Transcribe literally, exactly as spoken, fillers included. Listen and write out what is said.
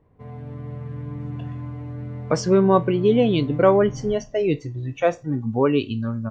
По своему определению, добровольцы не остаются безучастными к боли и нуждам.